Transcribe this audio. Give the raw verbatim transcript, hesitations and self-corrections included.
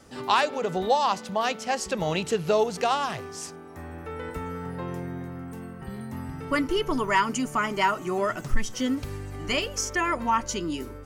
I would have lost my testimony to those guys. When people around you find out you're a Christian, they start watching you.